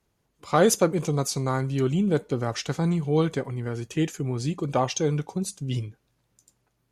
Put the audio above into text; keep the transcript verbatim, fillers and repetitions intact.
Preis beim Internationalen Violinwettbewerb Stefanie Hohl der Universität für Musik und Darstellende Kunst Wien.